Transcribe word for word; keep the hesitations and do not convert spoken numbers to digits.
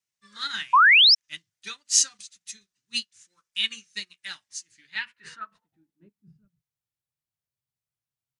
mind and don't substitute wheat for anything else. If you have to substitute, make the substitute.